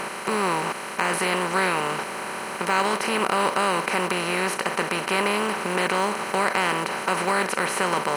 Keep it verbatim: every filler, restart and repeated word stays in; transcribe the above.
oo, as in room. Vowel team oo can be used at the beginning, middle, or end of words or syllables.